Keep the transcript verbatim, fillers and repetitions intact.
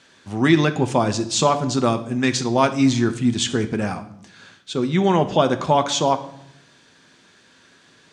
reliquefies it, softens it up, and makes it a lot easier for you to scrape it out. So you want to apply the caulk sock